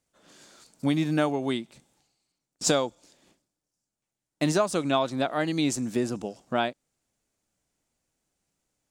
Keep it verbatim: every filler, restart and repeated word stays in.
We need to know we're weak. So, and he's also acknowledging that our enemy is invisible, right?